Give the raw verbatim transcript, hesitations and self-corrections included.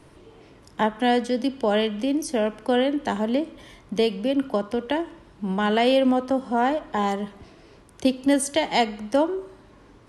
আপনারা যদি পরের দিন সার্ভ করেন তাহলে দেখবেন কতটা মালাইয়ের মতো হয় আর থিকনেসটা একদম